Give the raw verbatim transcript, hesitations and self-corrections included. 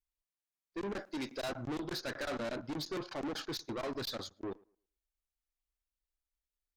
Té una activitat molt destacada dins del famós Festival de Salzburg.